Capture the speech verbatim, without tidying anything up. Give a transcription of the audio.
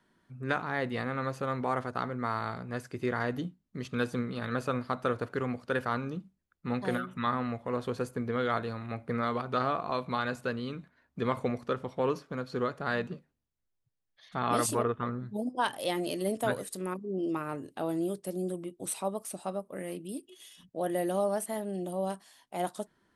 لا عادي، يعني انا مثلا بعرف اتعامل مع ناس كتير عادي، مش لازم يعني مثلا حتى لو تفكيرهم مختلف عني ممكن اقف ايوه. معاهم وخلاص واسيستم دماغي عليهم. ممكن أنا بعدها اقف مع ناس تانيين دماغهم مختلفة خالص في نفس الوقت عادي، هعرف ماشي. بس برضه اتعامل. هما يعني اللي انت بس وقفت معاهم مع الاولانيين والتانيين دول بيبقوا صحابك صحابك قريبين، ولا اللي هو مثلا اللي هو علاقات